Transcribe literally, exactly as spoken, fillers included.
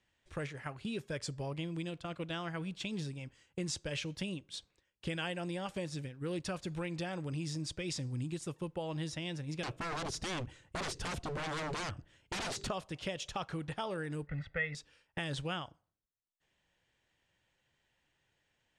pressure, how he affects a ball game. And we know Taco Dowler, how he changes the game in special teams. Ken Knight on the offensive end, really tough to bring down when he's in space, and when he gets the football in his hands and he's got a full head of steam, it is tough to bring him down. It is tough to catch Taco Dowler in open space as well.